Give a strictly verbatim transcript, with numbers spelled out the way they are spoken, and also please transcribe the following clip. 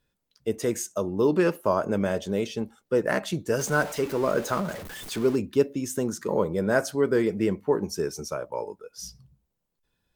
It takes a little bit of thought and imagination, but it actually does not take a lot of time to really get these things going. And that's where the, the importance is inside of all of this.